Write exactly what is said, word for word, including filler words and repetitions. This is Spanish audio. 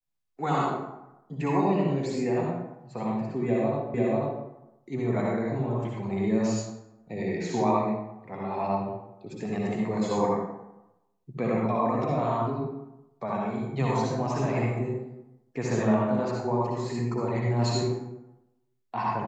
Bueno, yo en la universidad solamente estudiaba, estudiaba y mi horario era como, entre comillas, eh, suave, relajado, entonces tenía tiempo de sobra. Pero ahora trabajando, para mí, yo no sé cómo hace la gente que se levanta a las cuatro o cinco del gimnasio hasta